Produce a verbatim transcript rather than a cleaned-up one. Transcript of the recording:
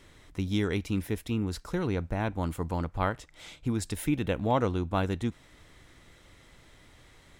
The year eighteen fifteen was clearly a bad one for Bonaparte. He was defeated at Waterloo by the Duke